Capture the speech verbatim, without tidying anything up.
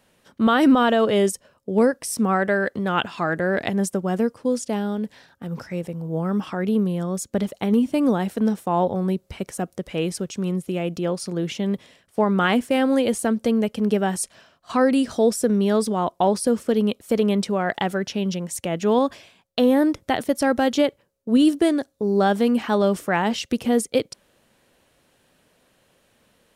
My motto is work smarter, not harder. And as the weather cools down, I'm craving warm, hearty meals. But if anything, life in the fall only picks up the pace, which means the ideal solution for my family is something that can give us hearty, wholesome meals while also fitting, fitting into our ever-changing schedule. And that fits our budget. We've been loving HelloFresh because it